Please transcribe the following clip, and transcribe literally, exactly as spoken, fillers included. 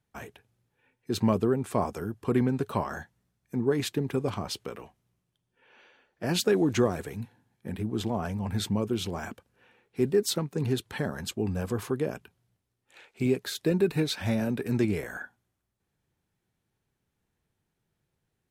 His mother and father put him in the car and raced him to the hospital. As they were driving, and he was lying on his mother's lap, he did something his parents will never forget. He extended his hand in the air.